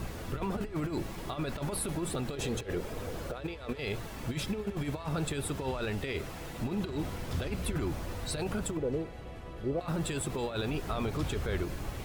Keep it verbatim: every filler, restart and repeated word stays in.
బ్రహ్మదేవుడు ఆమె తపస్సుకు సంతోషించాడు. కానీ ఆమె విష్ణువును వివాహం చేసుకోవాలంటే ముందు దైత్యుడు శంఖచూడను వివాహం చేసుకోవాలని ఆమెకు చెప్పాడు.